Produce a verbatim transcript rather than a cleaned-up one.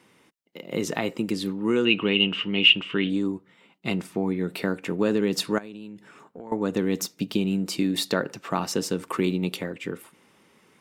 is I think is really great information for you and for your character, whether it's writing or whether it's beginning to start the process of creating a character.